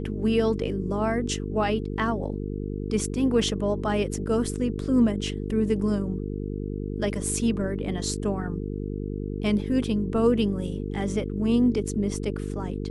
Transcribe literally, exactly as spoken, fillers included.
fact wheeled a large white owl, distinguishable by its ghostly plumage through the gloom, like a seabird in a storm, and hooting bodingly as it winged its mystic flight.